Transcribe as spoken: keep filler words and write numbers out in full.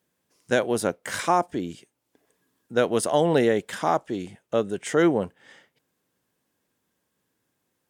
that was a copy, that was only a copy of the true one.